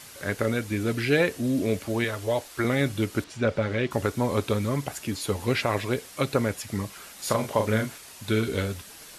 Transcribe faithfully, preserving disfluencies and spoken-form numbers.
Internet des objets où on pourrait avoir plein de petits appareils complètement autonomes parce qu'ils se rechargeraient automatiquement, sans problème de, euh,